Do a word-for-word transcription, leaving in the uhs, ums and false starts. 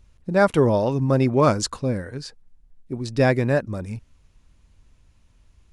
And after all, the money was Claire's. It was Dagonet money.